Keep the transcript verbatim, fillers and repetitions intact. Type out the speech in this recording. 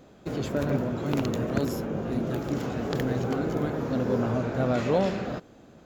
کشور بانک‌های مورد نیاز تکلیف خدمت مجموعه کمک می‌کنه با نهاد تورم